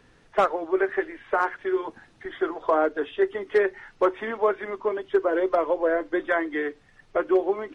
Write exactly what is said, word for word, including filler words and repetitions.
تقابل خیلی سختی رو پیش رو خواهد داشت. یکی این که با تیمی بازی میکنه که برای بقا باید بجنگه و دوم این